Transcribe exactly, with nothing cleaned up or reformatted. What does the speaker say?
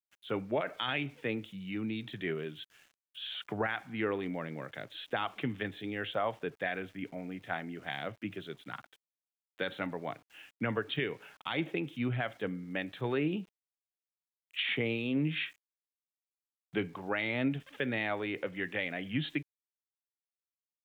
So what I think you need to do is scrap the early morning workouts. Stop convincing yourself that that is the only time you have, because it's not. That's number one. Number two, I think you have to mentally change the grand finale of your day. And I used to